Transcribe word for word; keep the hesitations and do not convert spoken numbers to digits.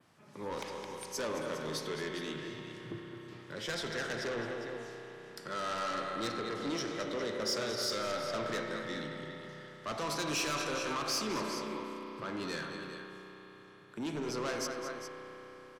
Вот, в целом, как бы, история религии. А сейчас вот я хотел э, несколько книжек, которые касаются конкретных религий. Потом следующий автор — это Максимов, фамилия. Книга называется